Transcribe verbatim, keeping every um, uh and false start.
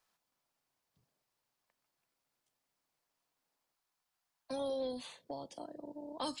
어, 맞아요. 아,